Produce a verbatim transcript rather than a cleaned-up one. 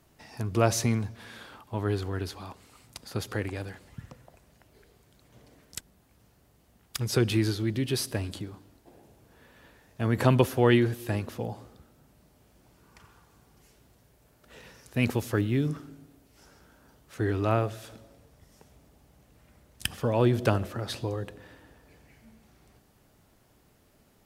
and blessing over his word as well. So let's pray together. And so, Jesus, we do just thank you. And we come before you thankful. Thankful for you, for your love, for all you've done for us, Lord.